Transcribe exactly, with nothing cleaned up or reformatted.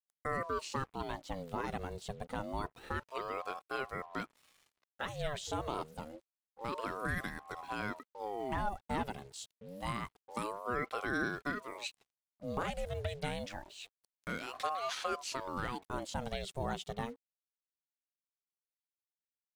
Herby supplements and vitamins have become more popular than ever, but I hear some of them that are reading that have no evidence that they work at others might even be dangerous. Uh, can you shed some light on some of these for us today?